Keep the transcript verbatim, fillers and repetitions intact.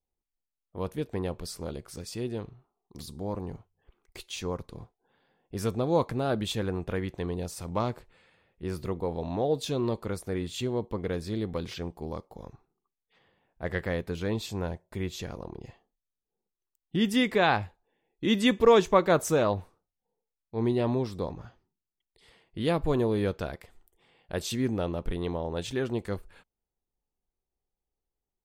В ответ меня послали к соседям, в сборню, к черту. Из одного окна обещали натравить на меня собак, из другого молча, но красноречиво погрозили большим кулаком. А какая-то женщина кричала мне: «Иди-ка! Иди прочь, пока цел! У меня муж дома». Я понял ее так. Очевидно, она принимала ночлежников,